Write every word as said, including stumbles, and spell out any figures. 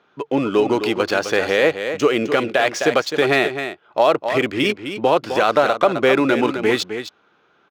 ان لوگوں کی وجہ سے ہے جو انکم ٹیکس سے بچتے ہیں اور پھر بھی بہت زیادہ رقم بیرون ملک بھیج